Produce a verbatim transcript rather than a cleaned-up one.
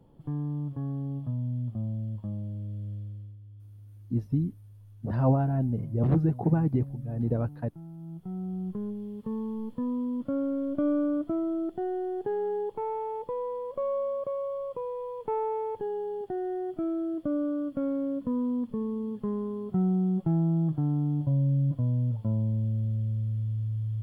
Izi Ntawarane yavuze ko bagiye kuganira bakareba